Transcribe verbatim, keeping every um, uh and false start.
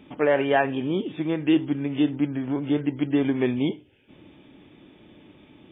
exemplaire yaa ngi nii su ngeen dee bind ngeen bind ngeen di bindee lu mel nii